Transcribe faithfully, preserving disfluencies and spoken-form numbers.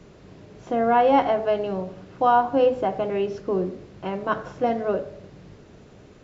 Seraya Avenue Hua Hui Secondary School and Manston Road